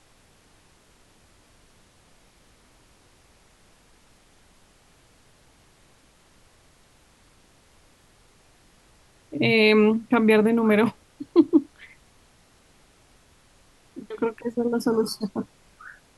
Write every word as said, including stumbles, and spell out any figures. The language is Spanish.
Em, cambiar de número. Yo creo que esa es la solución.